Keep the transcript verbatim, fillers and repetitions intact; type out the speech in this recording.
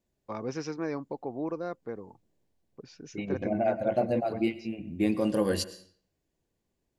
A veces es medio un poco burda, pero pues es Sí, trata, entretenimiento al trata fin de temas cuentas. bien, bien controversiales.